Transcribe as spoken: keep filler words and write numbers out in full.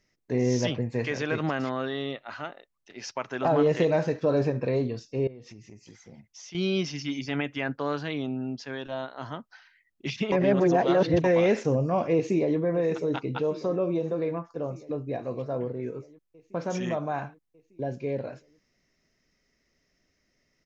de la Sí, que es princesa, el que hermano de, ajá, es parte de los había Martell. escenas sexuales entre ellos. Eh, sí, sí, sí, sí. Sí, sí, sí, y se metían todos ahí en severa, ajá, y se Meme muy, hay masturbaban un y meme de papadas. eso, ¿no? Eh, sí, hay un meme de eso, es que yo solo viendo Game of Thrones, los diálogos aburridos. Pasa mi Sí, mamá, las guerras.